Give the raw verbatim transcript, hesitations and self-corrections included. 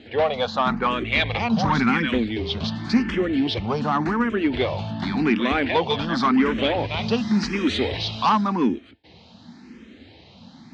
Joining us, I'm Don Hammond. Android and iPhone users, take your news and radar wherever you go. The only live local news on your phone. Dayton's news source, on the move.